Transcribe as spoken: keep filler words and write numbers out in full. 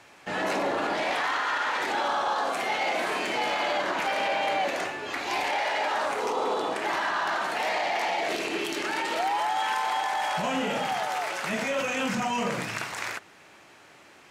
Oye, me quiero pedir un favor.